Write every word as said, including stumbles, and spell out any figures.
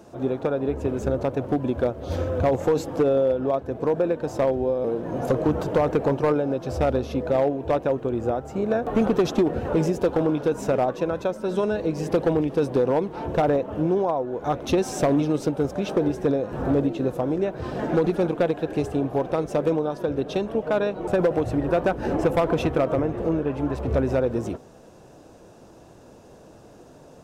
Directoarea Direcției de Sănătate Publică că au fost luate probele, că s-au făcut toate controlele necesare și că au toate autorizațiile. Din câte știu, există comunități sărace în această zonă, există comunități de romi care nu au acces sau nici nu sunt înscriși pe listele cu medicii de familie, motiv pentru care cred că este important să avem un astfel de centru care să aibă posibilitatea să facă și tratament în regim de spitalizare de zi.